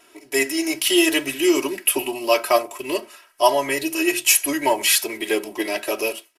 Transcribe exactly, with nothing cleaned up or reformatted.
Dediğin iki yeri biliyorum. Tulum'la Cancun'u. Ama Merida'yı hiç duymamıştım bile bugüne kadar.